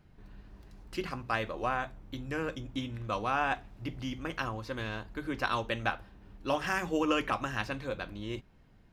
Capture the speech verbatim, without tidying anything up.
ที่ทำไปแบบว่าอินเนอร์อินอินแบบว่าดิบๆไม่เอาใช่ไหมฮะก็คือจะเอาเป็นแบบร้องไห้โฮเลยกลับมาหาฉันเถิดแบบนี้